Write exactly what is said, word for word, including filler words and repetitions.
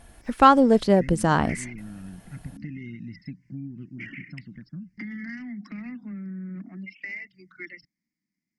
Her father lifted up his eyes.